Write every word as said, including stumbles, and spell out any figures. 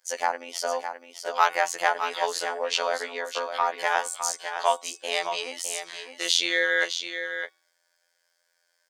Academy. So Academy. So the Podcast Academy hosts an award show every year for podcasts called the Ambies. This year, this year.